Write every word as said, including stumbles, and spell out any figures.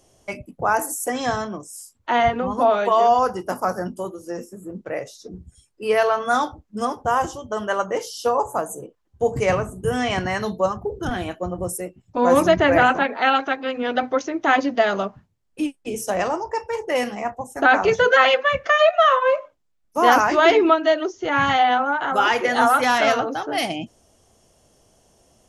de quase cem anos. É, não Não pode. pode estar fazendo todos esses empréstimos. E ela não não está ajudando, ela deixou fazer. Porque elas ganham, né? No banco ganha quando você faz Com um certeza, ela tá, empréstimo. ela tá ganhando a porcentagem dela. E isso aí ela não quer perder, né? A Só que isso porcentagem. daí vai cair mal, hein? Se a Vai, sua irmã denunciar ela, ela, vai ela denunciar ela dança. também.